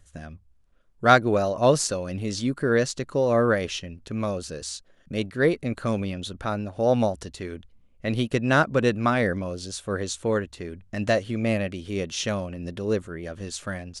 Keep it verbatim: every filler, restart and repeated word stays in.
them. Raguel also, in his Eucharistical oration to Moses, made great encomiums upon the whole multitude, and he could not but admire Moses for his fortitude, and that humanity he had shown in the delivery of his friends.